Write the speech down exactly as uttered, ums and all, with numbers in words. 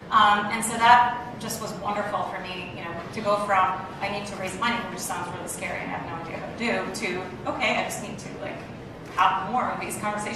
Um, and so that just was wonderful for me, you know, to go from I need to raise money, which sounds really scary and I have no idea how to do, to okay, I just need to like have more of these conversations.